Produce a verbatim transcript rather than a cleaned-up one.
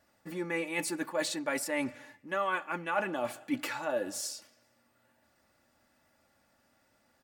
of you may answer the question by saying, no, I'm not enough because.